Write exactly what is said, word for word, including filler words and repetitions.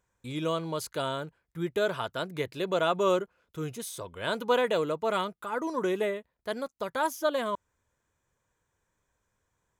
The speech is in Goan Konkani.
इलॉन मस्कान ट्विटर हातांत घेतलेबराबर थंयच्या सगळ्यांत बऱ्या डॅव्हलपरांक काडून उडयले तेन्ना तटास जालें हांव.